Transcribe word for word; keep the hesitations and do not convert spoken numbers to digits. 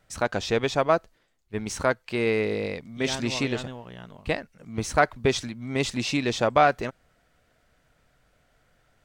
משחק קשה בשבת, ומשחק משלישי לשבת. ינואר, ינואר. כן, משחק משלישי לשבת.